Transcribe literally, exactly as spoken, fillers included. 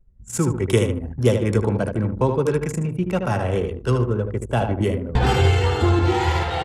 Su pequeña, ya ha querido compartir un poco de lo que significa para él todo lo que está viviendo.